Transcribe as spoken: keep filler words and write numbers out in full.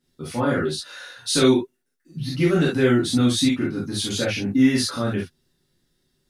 the fire is. So given that there's no secret that this recession is kind of